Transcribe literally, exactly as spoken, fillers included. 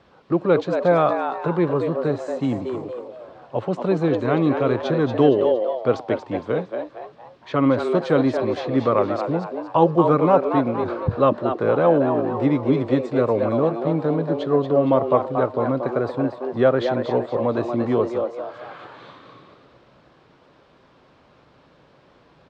Lucrurile acestea trebuie văzute simplu. Au fost treizeci de ani în care cele două perspective, și anume socialismul și liberalismul, au guvernat prin, la putere, au diriguit viețile românilor prin intermediul celor două mari partide actualmente, care sunt iarăși într-o formă de simbioză.